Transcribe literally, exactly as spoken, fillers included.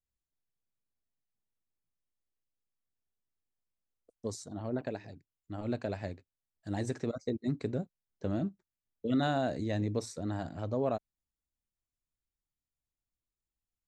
بص انا هقول لك على حاجه انا هقول لك على حاجه انا عايزك تبعت لي اللينك ده. تمام. وانا يعني بص انا ه- هدور